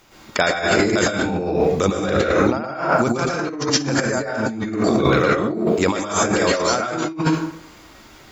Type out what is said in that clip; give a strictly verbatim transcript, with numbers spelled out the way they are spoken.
ቀድሞ በመመደብና ወታደሮቹ ከዚያ እንዲርቁ በመደረጉ የማስጠንቀቂያው ቃል